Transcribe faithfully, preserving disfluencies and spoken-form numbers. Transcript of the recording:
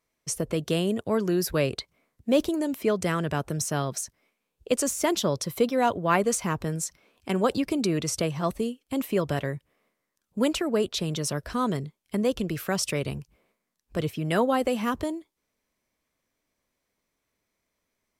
is that they gain or lose weight, making them feel down about themselves. It's essential to figure out why this happens and what you can do to stay healthy and feel better. Winter weight changes are common, and they can be frustrating. But if you know why they happen,